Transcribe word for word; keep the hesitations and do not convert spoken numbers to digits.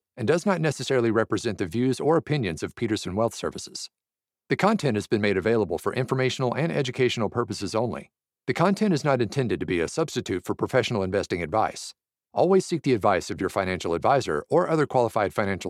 and does not necessarily represent the views or opinions of Peterson Wealth Services. The content has been made available for informational and educational purposes only. The content is not intended to be a substitute for professional investing advice. Always seek the advice of your financial advisor or other qualified financial